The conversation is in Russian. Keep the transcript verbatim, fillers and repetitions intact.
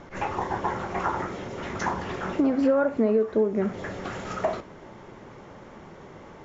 Невзоров на ютубе.